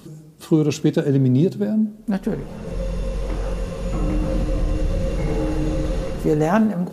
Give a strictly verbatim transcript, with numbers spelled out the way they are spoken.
früher oder später eliminiert werden? Natürlich. Wir lernen im